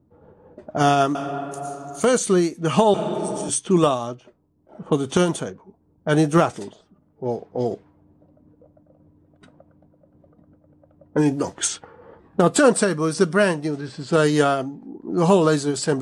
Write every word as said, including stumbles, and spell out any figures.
Um, firstly, the hole is too large for the turntable, and it rattles, or, or and it knocks. Now, turntable is a brand new. This is a um, the whole laser assembly.